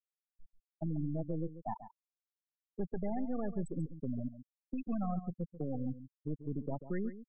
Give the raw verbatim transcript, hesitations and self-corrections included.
and then never looked back. With the banjo as his instrument, Pete went on to perform with Woody Guthrie,